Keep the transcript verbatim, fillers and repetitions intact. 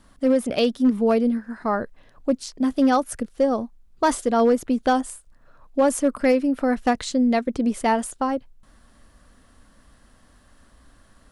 There was an aching void in her heart, which nothing else could fill. Must it always be thus? Was her craving for affection never to be satisfied?